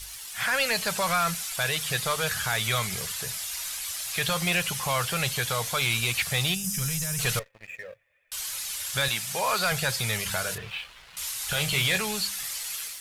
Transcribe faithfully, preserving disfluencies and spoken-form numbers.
همین اتفاق هم برای کتاب خیام میفته. کتاب میره تو کارتون کتاب‌های یک پنی جلوی در کتاب فروشی‌ها، ولی بازم کسی نمیخردش، تا اینکه یه روز